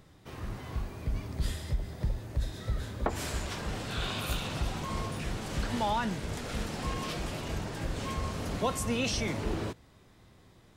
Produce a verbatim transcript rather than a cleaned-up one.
Come on. What's the issue?